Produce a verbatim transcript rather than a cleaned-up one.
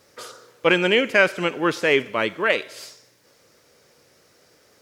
But in the New Testament, we're saved by grace.